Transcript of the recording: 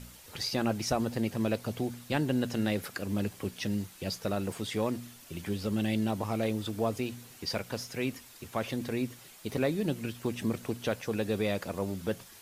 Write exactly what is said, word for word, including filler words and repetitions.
ክርስቲያን አዲስ ዓመትን የተመለከቱ የአንድነትና የፍቅር መልእክቶችን ያስተላልፉ ሲሆን የልጆች ዘመናዊና ባህላዊ ውዝዋዜ፣ የሰርከስ ትርኢት፣ የፋሽን ትርኢት፣ የተለያዩ ንግድ ድርጅቶች ምርቶቻቸውን ለገበያ ያቀረቡበት